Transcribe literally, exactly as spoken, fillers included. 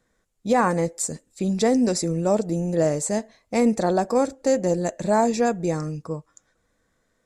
Yanez, fingendosi un lord inglese, entra alla corte del Raja bianco.